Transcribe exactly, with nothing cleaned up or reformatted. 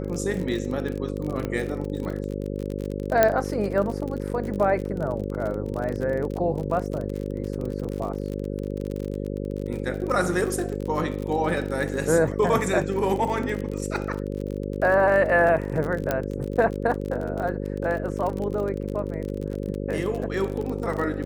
com seis meses, mas depois tomei uma queda, não quis mais. É, assim, eu não sou muito fã de bike não, cara, mas é, eu corro bastante, isso, isso eu faço. Então, o brasileiro sempre corre, corre atrás dessas é. coisas do ônibus. É, é, é verdade. É, só muda o equipamento. Eu, eu, como trabalho de